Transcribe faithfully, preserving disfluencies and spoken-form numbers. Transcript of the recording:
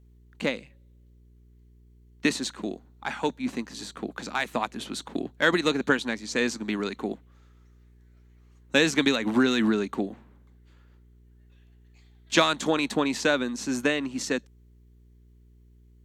Okay, this is cool. I hope you think this is cool because I thought this was cool. Everybody look at the person next to you and say, this is going to be really cool. This is going to be like really, really cool. John twenty, twenty-seven says, then he said,